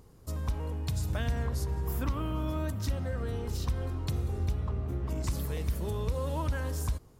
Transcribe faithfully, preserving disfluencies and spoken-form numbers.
Spans through generation, His faithfulness